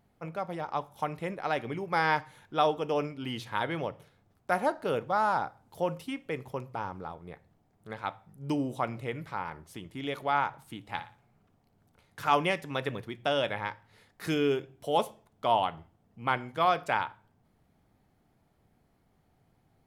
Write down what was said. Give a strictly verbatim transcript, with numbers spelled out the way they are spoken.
มันก็พยายามเอาคอนเทนต์อะไรก็ไม่รู้มาเราก็โดนหลีฉายไปหมดแต่ถ้าเกิดว่าคนที่เป็นคนตามเราเนี่ยนะครับดูคอนเทนต์ผ่านสิ่งที่เรียกว่าฟีดแท็กคราวนี้มันจะเหมือน Twitter นะฮะคือโพสต์ก่อนมันก็จะ